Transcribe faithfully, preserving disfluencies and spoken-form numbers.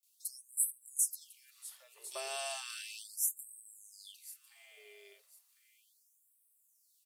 va este,